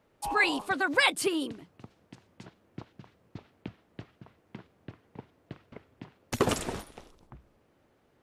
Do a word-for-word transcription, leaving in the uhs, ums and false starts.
Spree for the red team!